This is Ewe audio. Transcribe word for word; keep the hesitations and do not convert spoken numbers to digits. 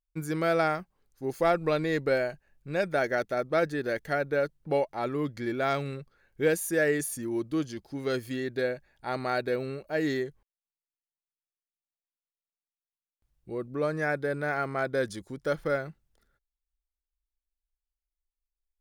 ŋdi me la, fofoa gblɔ nɛ be neda gatagbadzɛ ɖeka ɖe kpɔ alo gli la ŋu ɣe sia ɣi si wòdo dziku vevie ɖe ame aɖe ŋu eye wògblɔ nya aɖe na ame aɖe dzikuteƒe.